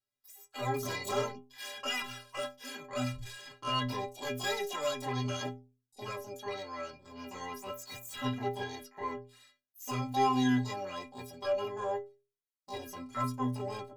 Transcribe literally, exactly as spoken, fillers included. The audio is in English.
Rocket today's July twenty-ninth, twenty twenty-one, and as always, let's get started with today's quote. Some failure in life is inevitable. It is impossible to live